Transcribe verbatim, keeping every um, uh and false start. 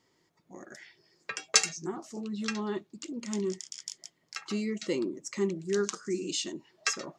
or as not full as you want. You can kind of do your thing. It's kind of your creation. So